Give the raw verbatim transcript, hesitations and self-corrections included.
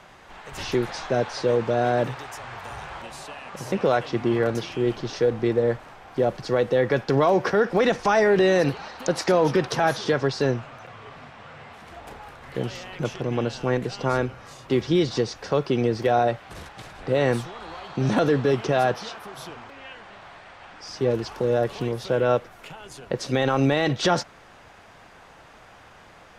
Shoot, that's so bad. I think he'll actually be here on the streak. He should be there. Yep, it's right there. Good throw, Kirk. Way to fire it in. Let's go. Good catch, Jefferson. Gonna put him on a slant this time. Dude, he is just cooking his guy. Damn. Another big catch. See how this play action will set up. It's man on man. Just